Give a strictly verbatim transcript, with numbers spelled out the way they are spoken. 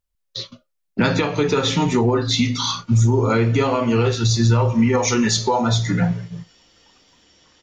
L'interprétation du rôle-titre vaut à Edgar Ramírez le César du meilleur jeune espoir masculin.